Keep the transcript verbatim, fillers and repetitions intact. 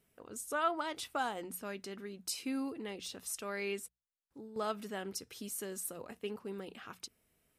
It was so much fun. So I did read two Night Shift stories. Loved them to pieces. So I think we might have to